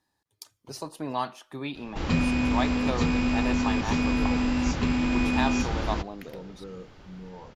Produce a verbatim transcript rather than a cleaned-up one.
This lets me launch G U I emails, write code, and edit my macro files, which have to live on Windows.